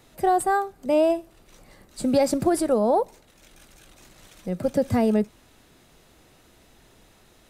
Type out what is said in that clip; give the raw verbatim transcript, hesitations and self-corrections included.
틀어서 네 준비하신 포즈로 포토타임을